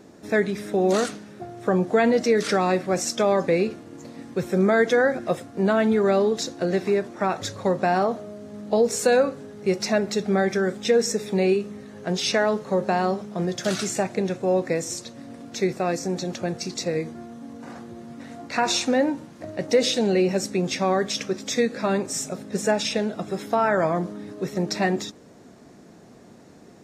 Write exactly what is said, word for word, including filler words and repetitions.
thirty-four from Grenadier Drive, West Derby, with the murder of nine-year-old Olivia Pratt-Corbell. Also, the attempted murder of Joseph Nee and Cheryl Corbell on the twenty-second of August two thousand twenty-two. Cashman additionally has been charged with two counts of possession of a firearm with intent